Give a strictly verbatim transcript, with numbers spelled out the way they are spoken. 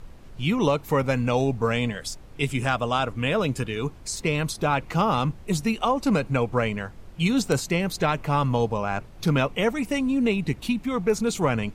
You look for the no-brainers. If you have a lot of mailing to do, Stamps dot com is the ultimate no-brainer. Use the Stamps dot com mobile app to mail everything you need to keep your business running